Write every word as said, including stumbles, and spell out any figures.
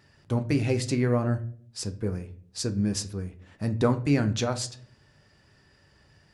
"Don't be hasty, Your Honor," said Billy, submissively, "and don't be unjust."